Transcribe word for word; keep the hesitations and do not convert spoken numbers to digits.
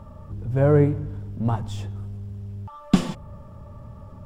very much.